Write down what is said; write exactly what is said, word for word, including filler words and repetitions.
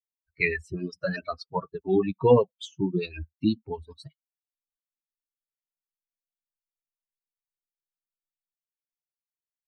que si uno está en el transporte público, suben tipos, no sé.